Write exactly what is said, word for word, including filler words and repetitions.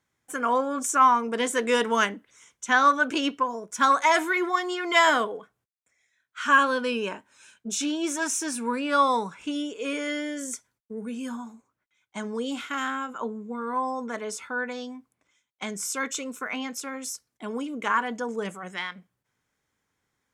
It's an old song, but it's a good one. Tell the people, tell everyone you know. Hallelujah. Jesus is real. He is real. And we have a world that is hurting and searching for answers, and we've got to deliver them.